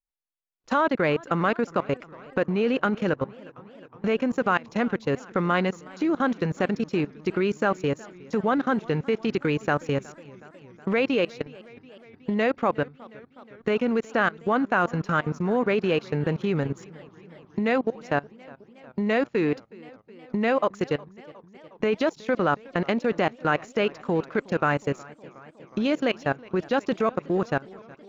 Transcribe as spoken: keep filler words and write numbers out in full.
Tardigrades are microscopic, but nearly unkillable. They can survive temperatures from minus two hundred seventy-two degrees Celsius to one hundred fifty degrees Celsius. Radiation. No problem. They can withstand one thousand times more radiation than humans. No water. No food. No oxygen. They just shrivel up and enter a death-like state called cryptobiosis. Years later, with just a drop of water,